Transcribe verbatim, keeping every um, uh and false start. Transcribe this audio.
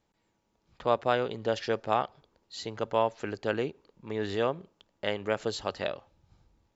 Toa Payoh Industrial Park Singapore Philatelic Museum and Raffles Hotel